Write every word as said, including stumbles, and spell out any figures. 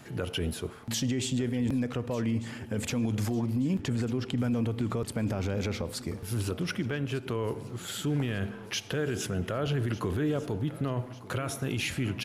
darczyńców. trzydzieści dziewięć nekropolii w ciągu dwóch dni, czy w Zaduszki będą to tylko cmentarze rzeszowskie? W Zaduszki będzie to w sumie cztery cmentarze: Wilkowyja, Pobitno, Krasne i Świlcze.